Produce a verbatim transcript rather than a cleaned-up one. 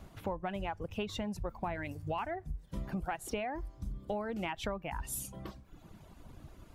for running applications requiring water, compressed air, or natural gas.